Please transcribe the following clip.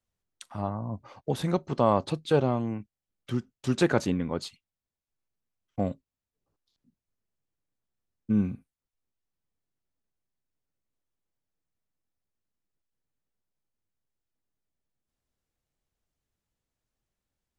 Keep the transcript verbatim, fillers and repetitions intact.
아, 어, 생각보다 첫째랑 둘, 둘째까지 있는 거지. 어, 음,